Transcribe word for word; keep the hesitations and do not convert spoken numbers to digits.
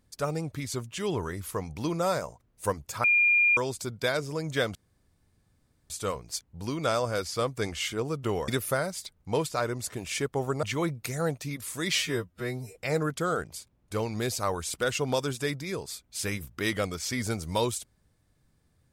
Stunning piece of jewelry from Blue Nile. From tiny pearls to dazzling gemstones, Blue Nile has something she'll adore. Need it fast? Most items can ship overnight. Enjoy guaranteed free shipping and returns. Don't miss our special Mother's Day deals. Save big on the season's most